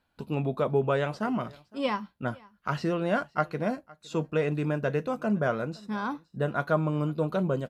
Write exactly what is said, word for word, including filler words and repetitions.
untuk membuka boba yang sama. Iya. Nah, hasilnya akhirnya supply and demand tadi itu akan balance huh? dan akan menguntungkan banyak